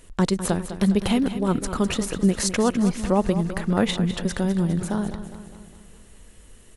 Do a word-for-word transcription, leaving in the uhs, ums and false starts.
I did so, and became at once conscious of an extraordinary throbbing and commotion which was going on inside.